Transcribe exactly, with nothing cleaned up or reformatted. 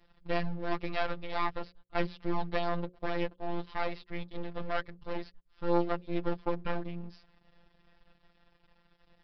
Then, walking out of the office, I strolled down the quiet old high street into the marketplace, full of evil forebodings.